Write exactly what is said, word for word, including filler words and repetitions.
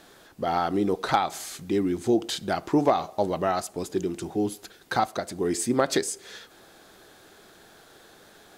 But um, you know, C A F, they revoked the approval of Barbara Sports Stadium to host C A F Category C matches.